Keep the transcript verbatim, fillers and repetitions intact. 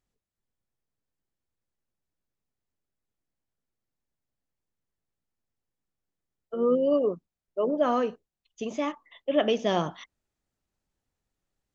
Ừ, đúng rồi, chính xác. Tức là bây giờ